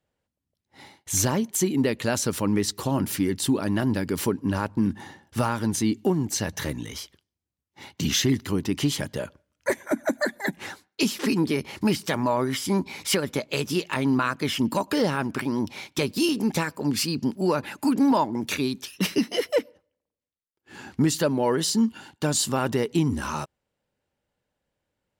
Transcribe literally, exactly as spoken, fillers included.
Seit sie in der Klasse von Miss Cornfield zueinander gefunden hatten, waren sie unzertrennlich. Die Schildkröte kicherte. Ich finde, Mister Morrison sollte Eddie einen magischen Gockelhahn bringen, der jeden Tag um sieben Uhr Guten Morgen kräht. Mister Morrison, das war der Inhaber.